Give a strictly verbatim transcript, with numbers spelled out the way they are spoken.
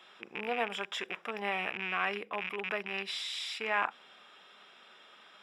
Neviem, že či úplne najobľúbenejšia